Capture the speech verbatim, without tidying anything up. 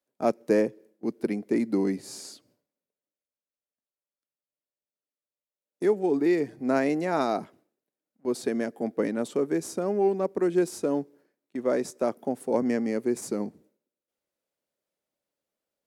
até o trinta e dois. Eu vou ler na N A A. Você me acompanha na sua versão ou na projeção, que vai estar conforme a minha versão.